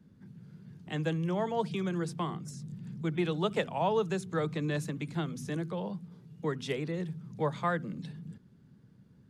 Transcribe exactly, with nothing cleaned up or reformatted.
And the normal human response would be to look at all of this brokenness and become cynical or jaded or hardened.